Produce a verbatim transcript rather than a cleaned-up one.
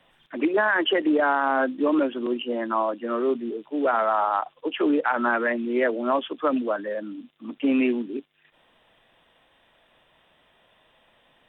အဓိကအချက်တရားပြောမယ်ဆိုလို့ရှိရင်တော့ကျွန်တော်တို့ဒီအခုကအုပ်ချုပ်ရေးအာဏာပိုင်တွေရဲ့ဝင်ရောက်ဆွတ်ဖက်မှုကလည်းမကင်းသေးဘူးလေ